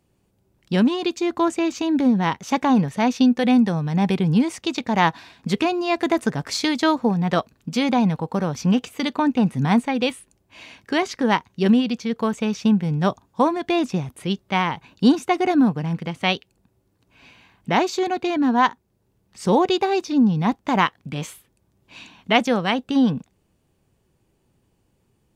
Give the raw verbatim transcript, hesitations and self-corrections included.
読売中高生新聞は社会の最新トレンドを学べるニュース記事から受験に役立つ学習情報などじゅう代の心を刺激するコンテンツ満載です。詳しくは読売中高生新聞のホームページやツイッター、インスタグラムをご覧ください。来週のテーマは総理大臣になったらです。ラジオワイティーン